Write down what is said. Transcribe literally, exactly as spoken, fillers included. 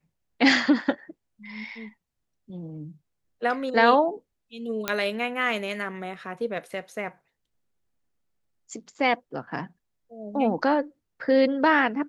อืมแล้วมีแล้วเมนูอะไรง่ายๆแนะนำไหมคะที่แบบแซ่บซิบแซบเหรอคะๆเออโอ้ง่ายก็พื้นบ้านถ้า